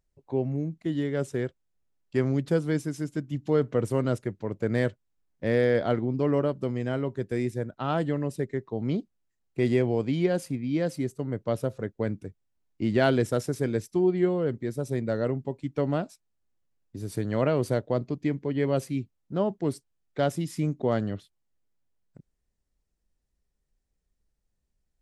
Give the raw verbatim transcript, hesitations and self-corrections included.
común que llega a ser que muchas veces este tipo de personas que por tener eh, algún dolor abdominal lo que te dicen, ah, yo no sé qué comí, que llevo días y días y esto me pasa frecuente. Y ya les haces el estudio, empiezas a indagar un poquito más. Dice, señora, o sea, ¿cuánto tiempo lleva así? No, pues casi cinco años.